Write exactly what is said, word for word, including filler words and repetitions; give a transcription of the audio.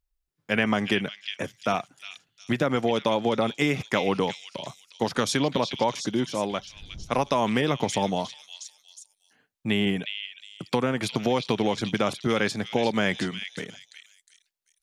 enemmänkin, että mitä me voidaan, voidaan ehkä odottaa. Koska jos silloin pelattu kaksikymmentäyksi alle, rata on melko sama, niin todennäköisesti voittotuloksen pitäisi pyöriä sinne kolmeenkymmeneen.